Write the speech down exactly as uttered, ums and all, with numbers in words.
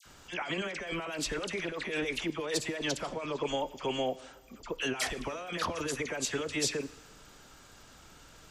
A mí no me cae mal Ancelotti, creo que el equipo este año está jugando como, como la temporada mejor desde que Ancelotti es el